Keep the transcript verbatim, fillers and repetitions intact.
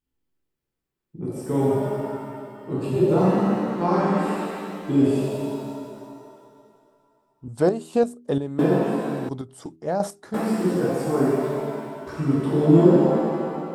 Let's go. Okay, dann frage ich dich, welches Element wurde zuerst künstlich erzeugt? Pluton,